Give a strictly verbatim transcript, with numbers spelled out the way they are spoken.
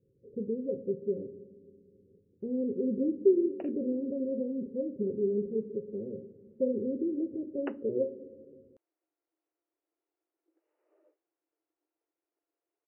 to do what this is. Um, reducing the demand on your volunteers might be one place to start. So maybe look at those goals